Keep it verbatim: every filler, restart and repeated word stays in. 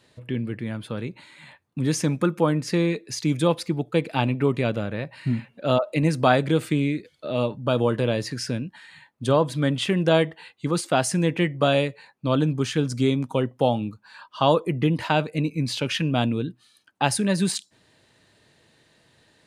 in between, I'm sorry. मुझे simple point से Steve jobs की बुक का एक एनेक्डोट याद आ रहा है. In his biography by Walter Isaacson, Jobs mentioned that he was fascinated by Nolan Bushnell's game called Pong, how it didn't have any instruction manual. As soon as you st-